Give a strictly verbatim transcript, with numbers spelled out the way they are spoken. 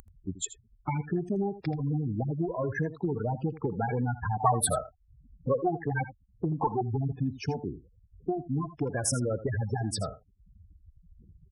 आकृतिमा क्लबमा लागू औषधको र्याकेटको बारेमा थाहा पाउँछ र ओटलाट उनको विद्यार्थी छोटे ओट मुख्यतासँग त्यहाँ जान्छ।